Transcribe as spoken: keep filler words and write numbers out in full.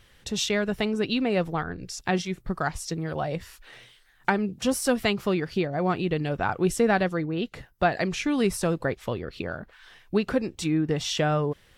to share the things that you may have learned as you've progressed in your life. I'm just so thankful you're here. I want you to know that. We say that every week, but I'm truly so grateful you're here. We couldn't do this show